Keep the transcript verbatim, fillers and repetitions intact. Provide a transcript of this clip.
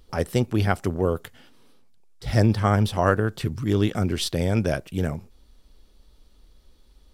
I think we have to work ten times harder to really understand that, you know,